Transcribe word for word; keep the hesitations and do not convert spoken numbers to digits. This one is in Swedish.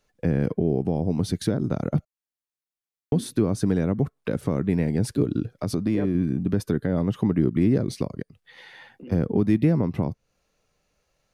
eh, och vara homosexuell där. Måste du assimilera bort det för din egen skull. Alltså det är ju det bästa du kan göra, annars kommer du att bli ihjälslagen. Eh, och det är det man pratar